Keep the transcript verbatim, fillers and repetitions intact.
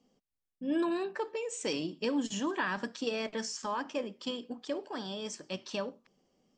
Nunca pensei. Eu jurava que era só aquele que o que eu conheço é que é o